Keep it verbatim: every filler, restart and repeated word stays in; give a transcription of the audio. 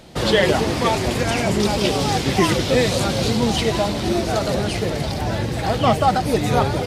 No, stata io,